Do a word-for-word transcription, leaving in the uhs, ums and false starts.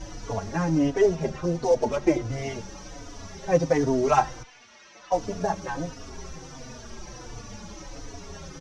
ก่อนหน้านี้ก็ยังเห็นทำตัวปกติดีใครจะไปรู้ล่ะเขาคิดแบบนั้น